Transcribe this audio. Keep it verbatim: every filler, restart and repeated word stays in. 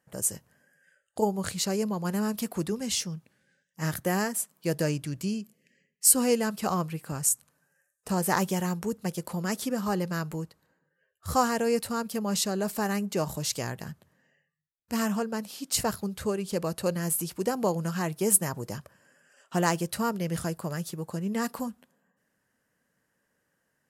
تازه قوم و خیشای مامانم هم که کدومشون؟ اقدس یا دایی دودی؟ سهیلم که آمریکاست. تازه اگرم بود مگه کمکی به حال من بود؟ خواهرای تو هم که ماشاءالله فرنگ جا خوش کردن. به هر حال من هیچ وقت اون طوری که با تو نزدیک بودم با اونا هرگز نبودم. حالا اگه تو هم نمیخوای کمکی بکنی نکن.